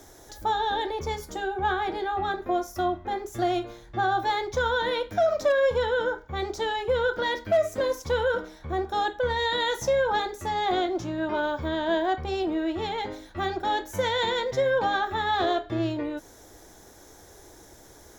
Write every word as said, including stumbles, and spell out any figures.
Fun it is to ride in a one-horse open sleigh. Love and joy come to you, and to you glad Christmas too. And God bless you and send you a happy new year. And God send you a happy new year.